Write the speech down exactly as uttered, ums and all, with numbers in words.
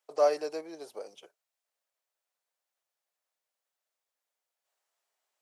Dahil edebiliriz bence.